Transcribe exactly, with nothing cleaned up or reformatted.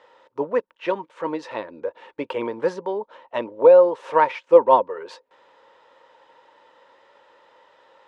The whip jumped from his hand, became invisible, and well thrashed the robbers.